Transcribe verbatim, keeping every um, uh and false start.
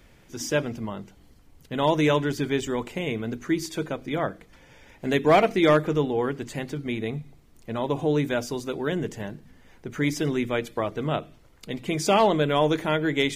the seventh month. And all the elders of Israel came, and the priests took up the ark. And they brought up the ark of the Lord, the tent of meeting, and all the holy vessels that were in the tent. The priests and Levites brought them up. And King Solomon and all the congregation